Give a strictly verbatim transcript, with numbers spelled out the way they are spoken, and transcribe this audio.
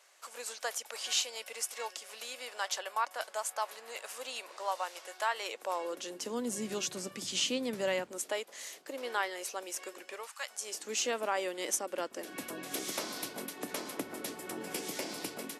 В результате похищения перестрелки в Ливии в начале марта доставлены в Рим. Глава МИД Италии Паоло Джентилони заявил, что за похищением, вероятно, стоит криминальная исламистская группировка, действующая в районе Сабраты.